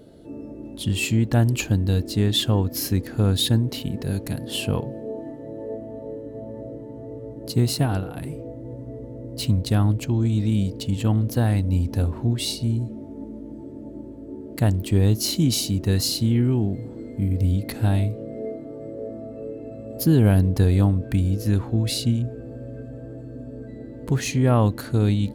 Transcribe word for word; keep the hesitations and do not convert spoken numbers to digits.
只需单纯的接受此刻身体的感受。接下来，请将注意力集中在你的呼吸，感觉气息的吸入与离开，自然的用鼻子呼吸，不需要刻意